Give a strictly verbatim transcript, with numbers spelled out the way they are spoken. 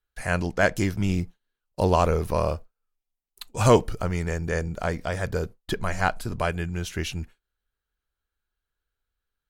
handled, that gave me a lot of uh, hope. I mean, and, and I, I had to tip my hat to the Biden administration